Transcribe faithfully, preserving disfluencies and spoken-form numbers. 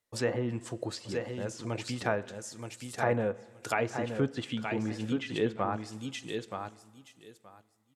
sehr heldenfokussiert. Sehr also man spielt halt also man spielt keine dreißig, vierzig Figuren, wie es in Legion ist. Man hat